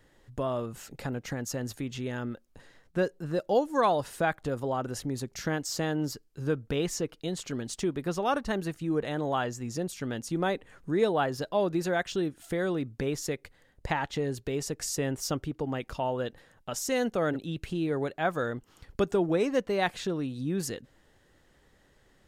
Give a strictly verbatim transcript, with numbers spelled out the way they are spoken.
above, kind of transcends V G M. The the overall effect of a lot of this music transcends the basic instruments too, because a lot of times if you would analyze these instruments, you might realize that, oh, these are actually fairly basic patches, basic synths. Some people might call it a synth or an E P or whatever, but the way that they actually use it,